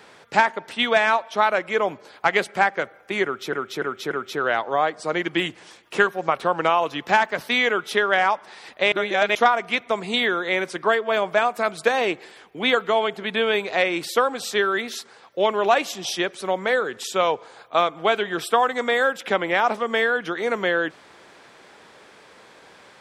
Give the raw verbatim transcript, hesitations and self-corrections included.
pack a pew out, try to get them, I guess pack a theater chitter, chitter, chitter, chair out, right? So I need to be careful with my terminology. Pack a theater chair out and, and try to get them here. And it's a great way on Valentine's Day. We are going to be doing a sermon series on relationships and on marriage. So uh, whether you're starting a marriage, coming out of a marriage, or in a marriage,